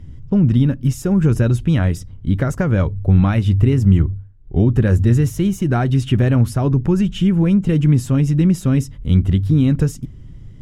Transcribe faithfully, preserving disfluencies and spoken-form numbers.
Londrina e São José dos Pinhais, e Cascavel, com mais de três mil. Outras dezesseis cidades tiveram saldo positivo entre admissões e demissões, entre quinhentas e